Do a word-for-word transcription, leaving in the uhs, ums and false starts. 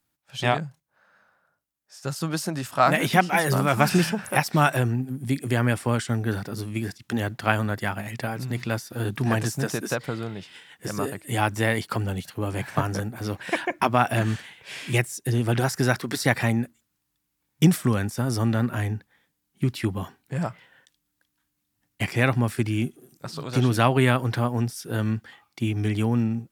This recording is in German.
Versteht ja. ihr? Ist das so ein bisschen die Frage? Na, ich habe also, was mich erstmal, ähm, wir, wir haben ja vorher schon gesagt, also wie gesagt, ich bin ja dreihundert Jahre älter als mhm. Niklas. Äh, du ja, meintest, das ist jetzt ist, sehr persönlich. Ist, äh, ja, sehr, ich komme da nicht drüber weg, Wahnsinn. Also, aber ähm, jetzt, äh, weil du hast gesagt, du bist ja kein Influencer, sondern ein YouTuber. Ja. Erklär doch mal für die so, Dinosaurier unter uns, ähm, die Millionen